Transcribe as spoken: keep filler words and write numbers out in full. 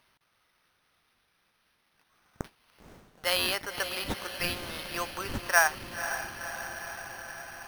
дай эту табличку дэнни ее быстро